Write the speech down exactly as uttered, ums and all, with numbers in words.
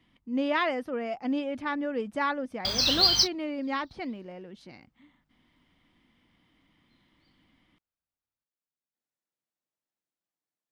နေရတယ်ဆိုတဲ့အနေအထားမျိုးတွေကြားလို့ဆရာရဲ့ဘလို့အခြေအနေတွေများဖြစ်နေလဲလို့ရှင်